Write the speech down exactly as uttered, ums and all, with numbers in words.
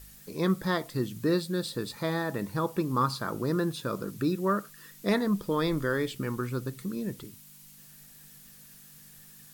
The impact his business has had in helping Maasai women sell their beadwork and employing various members of the community.